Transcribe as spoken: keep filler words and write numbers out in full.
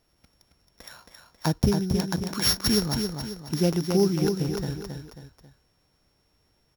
А ты меня отпустила, я любовью это.